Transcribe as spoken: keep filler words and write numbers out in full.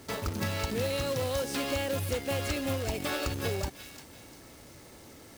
Eu hoje quero ser pé de moleque.